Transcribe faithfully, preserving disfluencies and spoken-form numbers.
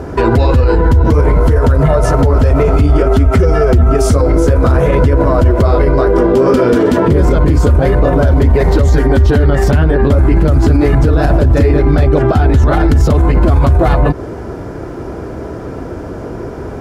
It would. Putting fear in hearts more than any of you could. Your soul's in my hand, your body rotting like the wood. Here's a piece of paper, let me get your signature and I sign it. Blood becomes an ink, dilapidated, mangled bodies rotten, souls become a problem.